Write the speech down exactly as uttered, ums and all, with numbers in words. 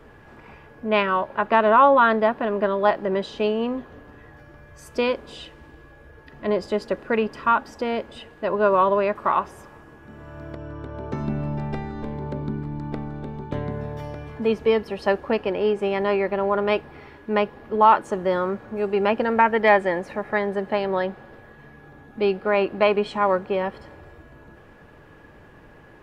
Now I've got it all lined up and I'm going to let the machine stitch, and it's just a pretty top stitch that will go all the way across. These bibs are so quick and easy. I know you're going to want to make make lots of them. You'll be making them by the dozens for friends and family. Be a great baby shower gift.